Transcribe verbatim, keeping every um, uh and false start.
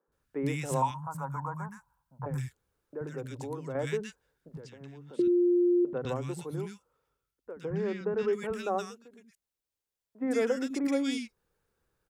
तेज हवाओं का गड़गड़, दड़ गदगोड़ वैद, जड़े मुंह दरवाजो खोल्यो, तड़े अंदर बैठल नाग जी रड़ निकरी वई।